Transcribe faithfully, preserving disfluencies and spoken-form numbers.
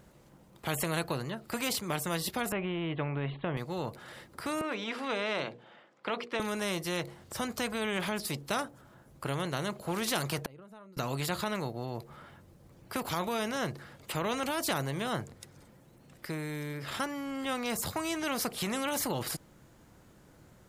발생을 했거든요. 그게 말씀하신 십팔 세기 정도의 시점이고 그 이후에 그렇기 때문에 이제 선택을 할 수 있다? 그러면 나는 고르지 않겠다. 이런 사람도 나오기 시작하는 거고 그 과거에는 결혼을 하지 않으면 그 한 명의 성인으로서 기능을 할 수가 없어.